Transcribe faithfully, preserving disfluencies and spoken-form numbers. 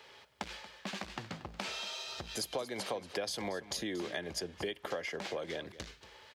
This plugin is called Decimort two, and it's a bit crusher plugin.